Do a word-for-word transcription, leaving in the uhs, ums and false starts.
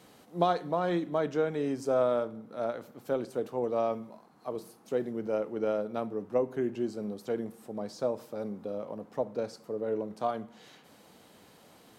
My my my journey is um, uh, fairly straightforward. Um, I was trading with a, with a number of brokerages, and I was trading for myself and uh, on a prop desk for a very long time.